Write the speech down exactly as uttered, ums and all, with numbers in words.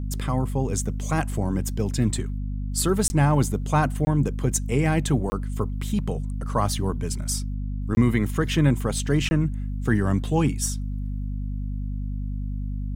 as powerful as the platform it's built into. ServiceNow is the platform that puts A I to work for people across your business, removing friction and frustration for your employees.